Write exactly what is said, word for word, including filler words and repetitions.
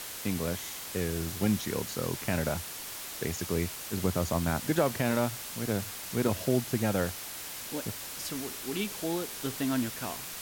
English is windshield, so Canada basically is with us on that. Good job, Canada. Way to way to hold together. What, so what, what do you call it, the thing on your car?